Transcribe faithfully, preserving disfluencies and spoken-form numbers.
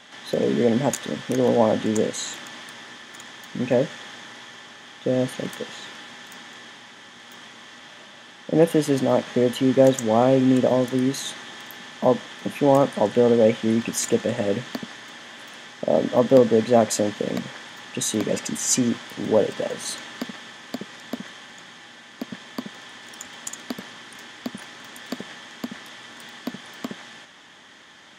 So you're going to have to, you're going to want to do this. Okay? Just like this. And if this is not clear to you guys why you need all of these, I'll, if you want, I'll build it right here. You could skip ahead. Um, I'll build the exact same thing, just so you guys can see what it does.